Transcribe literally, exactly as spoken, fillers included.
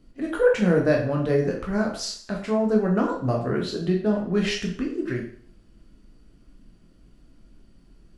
It occurred to her then one day that perhaps, after all, they were not lovers and did not wish to be re-